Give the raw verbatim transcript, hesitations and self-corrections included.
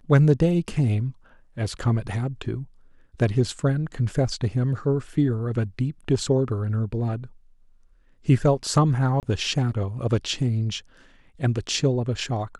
When the day came, as come it had to, that his friend confessed to him her fear of a deep disorder in her blood, he felt somehow the shadow of a change and the chill of a shock.